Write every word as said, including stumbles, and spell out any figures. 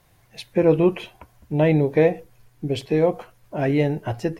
Espero dut, nahi nuke, besteok haien atzetik egon behar izatea.